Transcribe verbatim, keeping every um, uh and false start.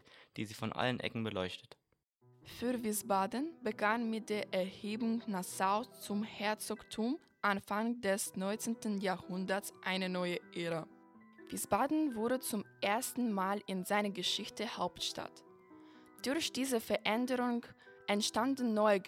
die sie von allen Ecken beleuchtet. Für Wiesbaden begann mit der Erhebung Nassaus zum Herzogtum Anfang des neunzehnten Jahrhunderts eine neue Ära. Wiesbaden wurde zum ersten Mal in seiner Geschichte Hauptstadt. Durch diese Veränderung entstanden neue